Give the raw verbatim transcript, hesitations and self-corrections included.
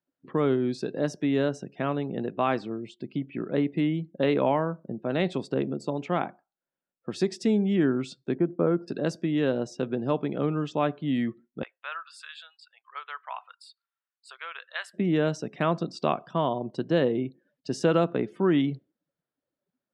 pros at S B S Accounting and Advisors to keep your A P, A R, and financial statements on track. For sixteen years, the good folks at S B S have been helping owners like you make better decisions and grow their profits. So go to S B S accountants dot com today to set up a free